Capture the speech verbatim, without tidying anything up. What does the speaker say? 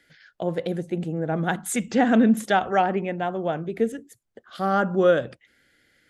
of ever thinking that I might sit down and start writing another one, because it's hard work.